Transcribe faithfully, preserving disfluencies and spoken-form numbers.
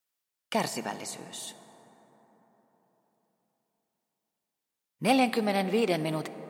Kärsivällisyys. neljänkymmenenviiden minuutin